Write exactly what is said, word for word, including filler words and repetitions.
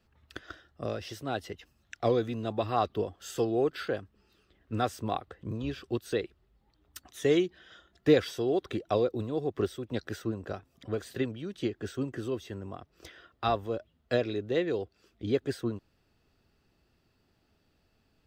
шістнадцять. Але він набагато солодше на смак, ніж оцей. Цей теж солодкий, але у нього присутня кислинка. В Extreme Beauty кислинки зовсім нема. А в Early Devil є кислинка.